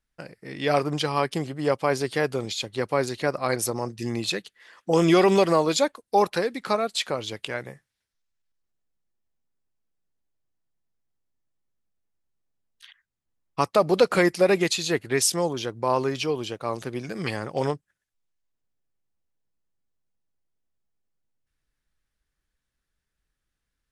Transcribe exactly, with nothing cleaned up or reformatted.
E, Yardımcı hakim gibi yapay zekaya danışacak. Yapay zeka da aynı zamanda dinleyecek. Onun yorumlarını alacak, ortaya bir karar çıkaracak yani. Hatta bu da kayıtlara geçecek, resmi olacak, bağlayıcı olacak. Anlatabildim mi yani? Onun